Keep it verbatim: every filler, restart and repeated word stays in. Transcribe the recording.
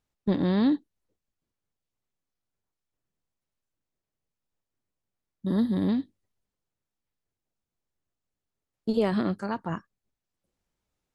Mm-mm. Mhm. Iya, heeh, kelapa.